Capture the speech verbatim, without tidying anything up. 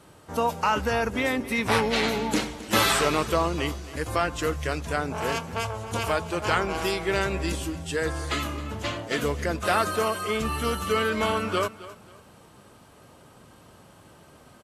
Alderbi in tv. Io sono Tony e faccio il cantante, ho fatto tanti grandi successi ed ho cantato in tutto il mondo.